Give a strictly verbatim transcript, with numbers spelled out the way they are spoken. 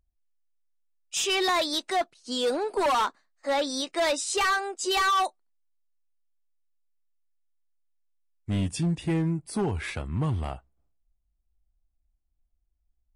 吃了一个苹果和一个香蕉。你今天做什么了？